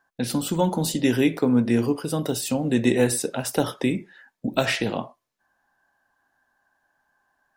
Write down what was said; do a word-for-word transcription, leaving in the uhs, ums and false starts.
Elles sont souvent considérées comme des représentations des déesses Astarté ou Ashéra.